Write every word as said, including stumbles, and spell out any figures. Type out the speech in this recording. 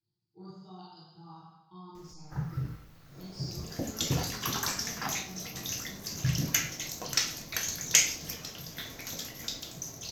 or thought of God on the Sabbath day. And so